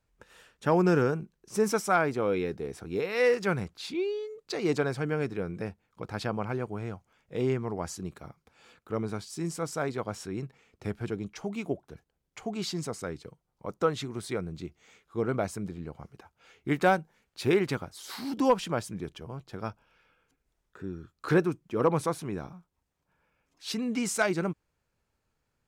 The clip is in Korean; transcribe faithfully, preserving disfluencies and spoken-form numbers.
자, 오늘은 신세사이저에 대해서 예전에 진짜 예전에 설명해 드렸는데 그거 다시 한번 하려고 해요. 에이엠으로 왔으니까. 그러면서 신세사이저가 쓰인 대표적인 초기 곡들, 초기 신세사이저 어떤 식으로 쓰였는지 그거를 말씀드리려고 합니다. 일단 제일 제가 수도 없이 말씀드렸죠. 제가 그 그래도 여러 번 썼습니다. 신디사이저는